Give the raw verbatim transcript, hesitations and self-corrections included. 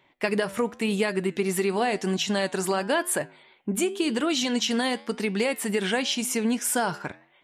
Когда фрукты и ягоды перезревают и начинают разлагаться, дикие дрожжи начинают потреблять содержащийся в них сахар,